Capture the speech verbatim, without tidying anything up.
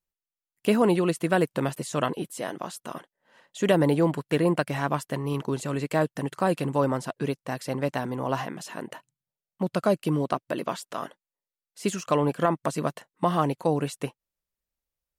Kehoni julisti välittömästi sodan itseään vastaan. Sydämeni jumputti rintakehää vasten niin kuin se olisi käyttänyt kaiken voimansa yrittääkseen vetää minua lähemmäs häntä. Mutta kaikki muu tappeli vastaan. Sisuskaluni kramppasivat, mahani kouristi.